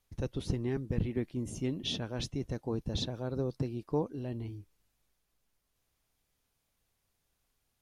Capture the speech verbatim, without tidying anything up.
Bueltatu zenean berriro ekin zien Sagastietako eta Sagardotegiko lanei.